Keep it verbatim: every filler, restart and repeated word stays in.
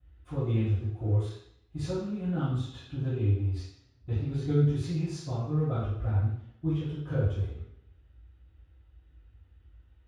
For the end of the course, he suddenly announced to the ladies that he was going to see his father about a plan which had occurred to him.